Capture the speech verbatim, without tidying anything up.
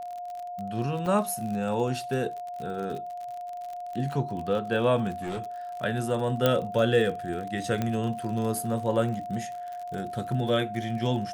Duru ne yapsın ya? O işte e, ilkokulda devam ediyor. Aynı zamanda bale yapıyor. Geçen gün onun turnuvasına falan gitmiş. E, takım olarak birinci olmuş.